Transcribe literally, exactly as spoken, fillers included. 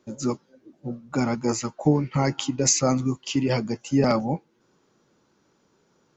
biza kugaragaza ko nta kidasanzwe kiri hagati yabo.